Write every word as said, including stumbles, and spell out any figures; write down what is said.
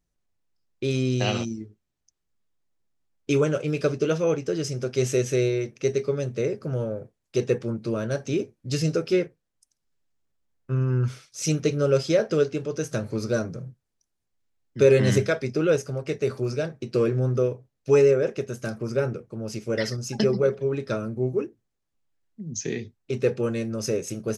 Claro. Y, y bueno, y mi capítulo favorito yo siento que es ese que te comenté, como que te puntúan a ti. Yo siento que mm, sin tecnología todo el tiempo te están juzgando, pero en ese Ujú. capítulo es como que te juzgan y todo el mundo puede ver que te están juzgando, como si fueras un sitio web publicado en Google Sí. y te ponen, no sé, cinco